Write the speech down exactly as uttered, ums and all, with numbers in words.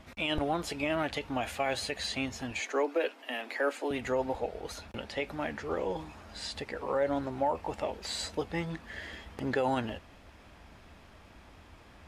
And once again, I take my five sixteenths inch drill bit and carefully drill the holes. I'm going to take my drill, stick it right on the mark without slipping, and go in it.